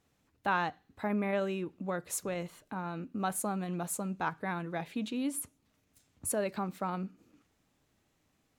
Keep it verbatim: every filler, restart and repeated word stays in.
that primarily works with um, Muslim and Muslim background refugees. So they come from